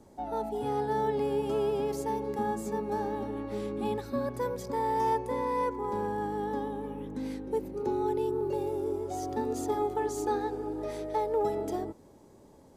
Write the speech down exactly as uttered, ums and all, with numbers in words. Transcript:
Of yellow leaves and gossamer in autumn's dead they were, with morning mist and silver sun and winter